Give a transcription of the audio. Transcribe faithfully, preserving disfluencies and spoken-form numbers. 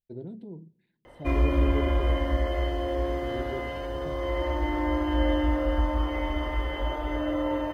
था ना, तो सारे लोग मेरे को रहते हैं तो ये जो